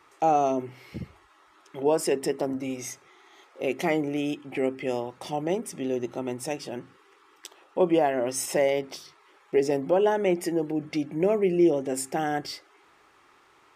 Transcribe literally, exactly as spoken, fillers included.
Um, what's your take on this? Uh, kindly drop your comments below the comment section. Obiara said President Bola Ahmed Tinubu did not really understand